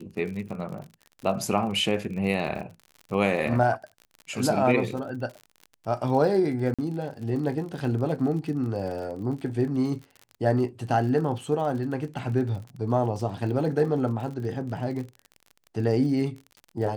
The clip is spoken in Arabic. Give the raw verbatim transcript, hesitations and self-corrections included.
فاهمني؟ فانا ما... لا بصراحه مش شايف ان هي هوايه يعني، ما مش لا انا مسليه. بصراحه ده هوايه جميله، لانك انت خلي بالك ممكن آه، ممكن فهمني ايه، يعني تتعلمها بسرعه لانك انت حاببها. بمعنى صح، خلي بالك دايما لما حد بيحب حاجه تلاقيه ايه، يعني